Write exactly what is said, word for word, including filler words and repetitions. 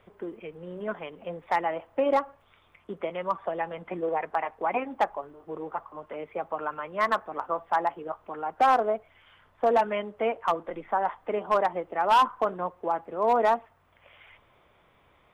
niños en, en sala de espera y tenemos solamente lugar para cuarenta, con dos burbujas, como te decía, por la mañana, por las dos salas y dos por la tarde, solamente autorizadas tres horas de trabajo, no cuatro horas.